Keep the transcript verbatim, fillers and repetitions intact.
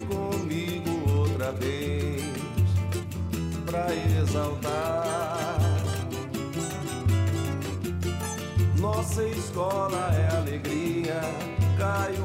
comigo outra vez pra exaltar. Nossa escola é alegria, caiu